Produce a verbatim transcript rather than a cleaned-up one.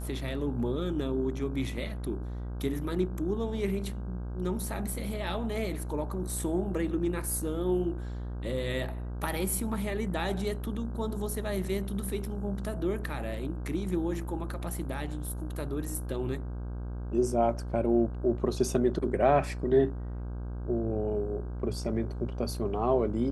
seja ela humana ou de objeto, que eles manipulam e a gente não sabe se é real, né? Eles colocam sombra, iluminação, é, parece uma realidade, e é tudo, quando você vai ver, é tudo feito no computador, cara. É incrível hoje como a capacidade dos computadores estão, né? Exato, cara. O, o processamento gráfico, né? O processamento computacional ali.